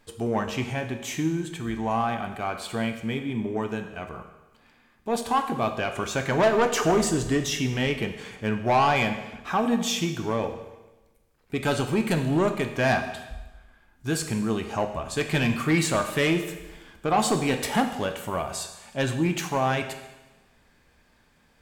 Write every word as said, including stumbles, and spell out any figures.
was born, she had to choose to rely on God's strength maybe more than ever. But let's talk about that for a second. What, what choices did she make, and, and why, and how did she grow? Because if we can look at that, this can really help us. It can increase our faith, but also be a template for us as we try to